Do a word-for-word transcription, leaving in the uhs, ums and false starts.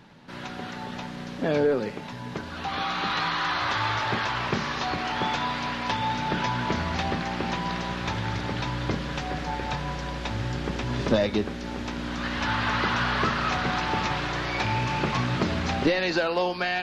Yeah, really. Faggot. Danny's our low man.